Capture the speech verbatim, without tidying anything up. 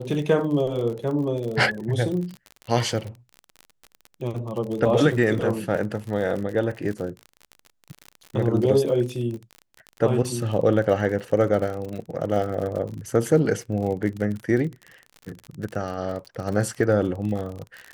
قلت لي كام كام موسم؟ عشرة. يا نهار ابيض، طب بقول عشرة لك ايه، كتير انت قوي. في انت في مجالك ايه طيب؟ انا مجال مجالي اي دراستك. تي. طب اي بص، تي. هقول لك على حاجة. اتفرج على على مسلسل اسمه بيج بانج ثيري، بتاع بتاع ناس كده اللي هم